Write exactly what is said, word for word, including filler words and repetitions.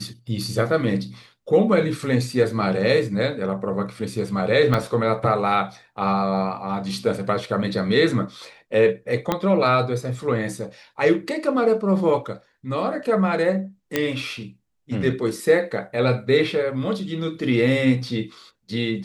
Isso, exatamente. Como ela influencia as marés, né? Ela prova que influencia as marés, mas como ela está lá, a, a distância é praticamente a mesma, é, é controlado essa influência. Aí o que que a maré provoca? Na hora que a maré enche e Hum, depois seca, ela deixa um monte de nutriente, de,